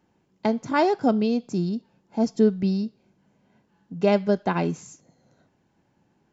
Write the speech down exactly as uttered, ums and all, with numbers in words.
entire community has to be